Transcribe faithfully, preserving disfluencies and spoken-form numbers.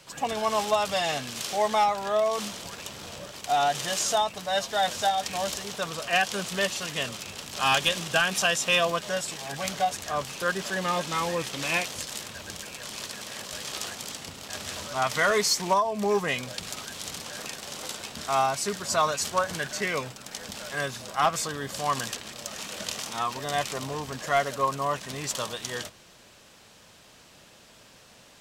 twenty-one eleven, Four Mile Road, uh, just south of S Drive South, northeast of Athens, Michigan. Uh, getting dime-sized hail with this, a wind gust of thirty-three miles an hour is the max. Uh, very slow moving uh, supercell that split into two and is obviously reforming. Uh, we're going to have to move and try to go north and east of it here.